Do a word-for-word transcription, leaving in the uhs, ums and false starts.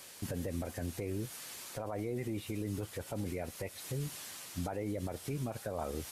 intendent mercantil, treballà i dirigí la indústria familiar tèxtil Varella Martí i Mercadal.